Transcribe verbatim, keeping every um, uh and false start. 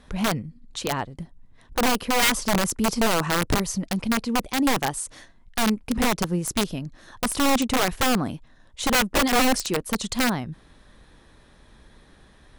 Bryn, she added, but my curiosity must be to know how a person unconnected with any of us, and, comparatively speaking, a stranger to our family, should have been amongst you at such a time.